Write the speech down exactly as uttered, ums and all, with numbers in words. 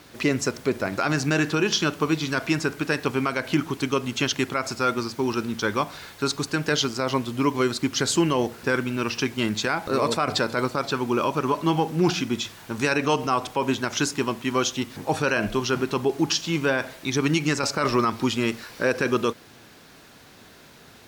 pięćset pytań. A więc merytorycznie odpowiedzieć na pięćset pytań to wymaga kilku tygodni ciężkiej pracy całego zespołu urzędniczego. W związku z tym też Zarząd Dróg Wojewódzkich przesunął termin rozstrzygnięcia, no, otwarcia, tak, otwarcia w ogóle ofert, bo, no bo musi być wiarygodna odpowiedź na wszystkie wątpliwości oferentów, żeby to było uczciwe i żeby nikt nie zaskarżył nam później tego do